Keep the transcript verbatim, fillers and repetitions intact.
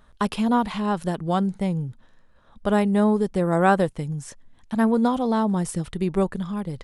I cannot have that one thing, but I know that there are other things, and I will not allow myself to be broken-hearted.